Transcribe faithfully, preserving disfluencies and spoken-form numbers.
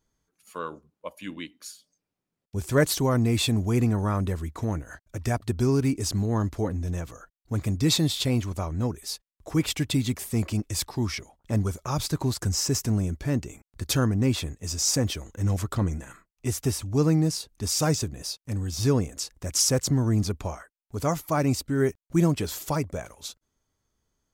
for a few weeks. With threats to our nation waiting around every corner, adaptability is more important than ever. When conditions change without notice, quick strategic thinking is crucial. And with obstacles consistently impending, determination is essential in overcoming them. It's this willingness, decisiveness, and resilience that sets Marines apart. With our fighting spirit, we don't just fight battles.